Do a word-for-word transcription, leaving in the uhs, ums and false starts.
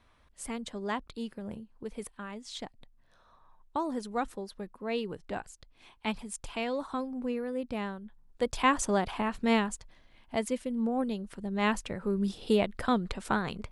Sancho lapped eagerly, with his eyes shut. All his ruffles were grey with dust, and his tail hung wearily down, the tassel at half-mast, as if in mourning for the master whom he had come to find.